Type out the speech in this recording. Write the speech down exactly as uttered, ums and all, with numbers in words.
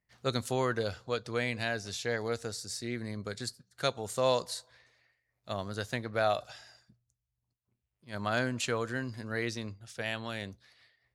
Looking forward to what Dwayne has to share with us this evening, but just a couple of thoughts um, as I think about, you know, my own children and raising a family and